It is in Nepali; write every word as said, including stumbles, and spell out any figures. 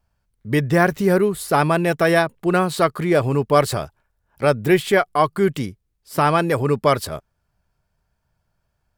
विद्यार्थीहरू सामान्यतया पुनःसक्रिय हुनुपर्छ र दृश्य अक्युटी सामान्य हुनुपर्छ।